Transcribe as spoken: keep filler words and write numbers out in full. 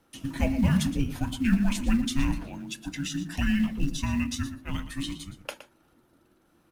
Cannot be for numerous one turbines producing clean alternative electricity.